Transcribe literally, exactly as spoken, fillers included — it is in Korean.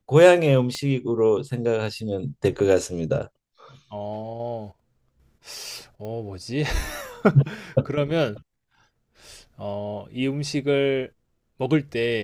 고향의 음식으로 생각하시면 될 것 같습니다. 어, 어, 뭐지? 그러면, 어, 이 음식을 먹을 때